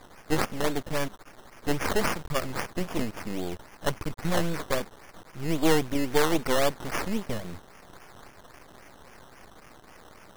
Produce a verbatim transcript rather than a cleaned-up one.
this militant insists upon speaking to you and pretends that you will be very glad to see him.